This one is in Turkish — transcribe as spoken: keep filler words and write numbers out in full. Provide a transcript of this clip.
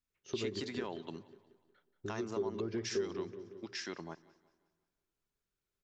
Suda Çekirge gittik. oldum. Aynı zamanda Zıpladım, böcek de uçuyorum. oldum. Uçuyorum.